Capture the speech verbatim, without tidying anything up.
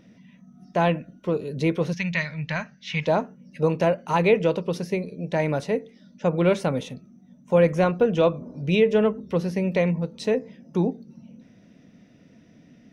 তার যে প্রসেসিং টাইমটা সেটা এবং তার আগের যত প্রসেসিং টাইম আছে সবগুলোর summation. For example job B এর জন্য প্রসেসিং টাইম হচ্ছে টু,